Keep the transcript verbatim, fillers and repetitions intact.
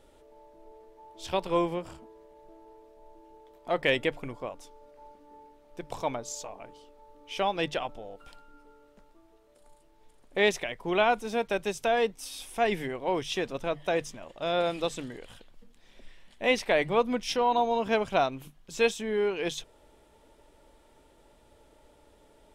Schatrover. Oké, okay, ik heb genoeg gehad. Dit programma is saai. Sean, eet je appel op. Eens kijken, hoe laat is het? Het is tijd vijf uur. Oh shit, wat gaat de tijd snel. Uh, dat is een muur. Eens kijken, wat moet Sean allemaal nog hebben gedaan? zes uur is...